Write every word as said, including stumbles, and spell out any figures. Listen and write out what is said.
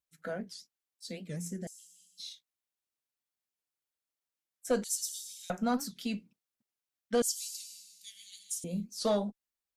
cards. So you can see that. So this is what we have, not to keep this video very lengthy. So